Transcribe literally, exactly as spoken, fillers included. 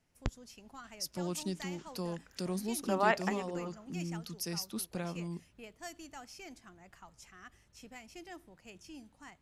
spoločne tú, to, to rozlúsknutie toho, alebo tú cestu správnu.